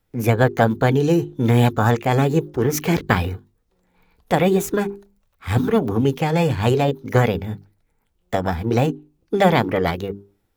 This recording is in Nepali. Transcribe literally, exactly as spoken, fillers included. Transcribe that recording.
जब कम्पनीले नयाँ पहलका लागि पुरस्कार पायो तर यसमा हाम्रो भूमिकालाई हाइलाइट गरेन तब हामीलाई नराम्रो लाग्यो।